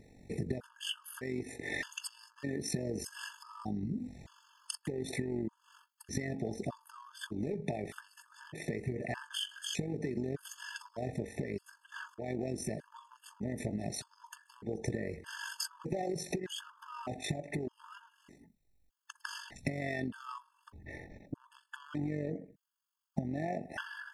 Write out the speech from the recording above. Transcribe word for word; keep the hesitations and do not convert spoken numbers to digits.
the definition of faith, and it says, um, goes through examples of those who live by faith, who would actually show that they live a life of faith. Why was that? Learn from that today. With that, let's finish uh, chapter one. And when you're on that